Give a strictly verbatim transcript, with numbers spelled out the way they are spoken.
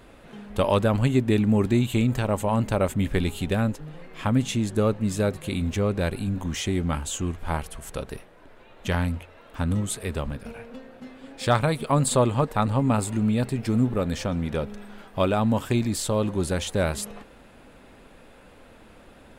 تا آدم‌های دلمرده‌ای که این طرف و آن طرف میپلکیدند همه چیز داد میزد که اینجا در این گوشه محصور پرت افتاده. جنگ هنوز ادامه دارد. شهرک آن سالها تنها مظلومیت جنوب را نشان میداد. حالا اما خیلی سال گذشته است.